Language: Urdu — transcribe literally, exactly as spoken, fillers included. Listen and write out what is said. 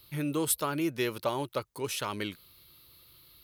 ہندوستانی دیوتاؤں تک کو شامل